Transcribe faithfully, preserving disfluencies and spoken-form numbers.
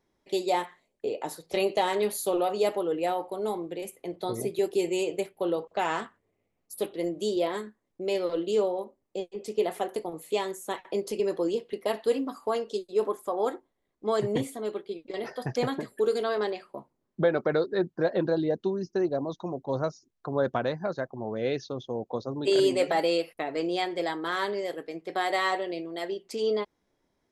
que ella eh, a sus treinta años solo había pololeado con hombres, entonces yo quedé descolocada, sorprendida, me dolió, entre que la falta de confianza, entre que me podía explicar, tú eres más joven que yo, por favor, modernízame, porque yo en estos temas te juro que no me manejo. Bueno, pero en, en realidad tuviste, digamos, como cosas como de pareja, o sea, como besos o cosas muy Sí, de cariñosas. pareja, venían de la mano y de repente pararon en una vitrina